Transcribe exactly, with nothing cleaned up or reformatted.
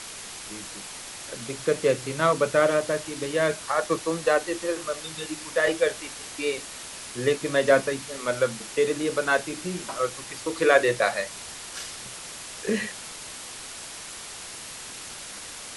जी, जी। दिक्कत क्या थी ना, वो बता रहा था कि भैया खा तो तुम जाते थे, मम्मी मेरी कुटाई करती थी कि लेके मैं जाता ही, मतलब तेरे लिए बनाती थी और तू किसको खिला देता है।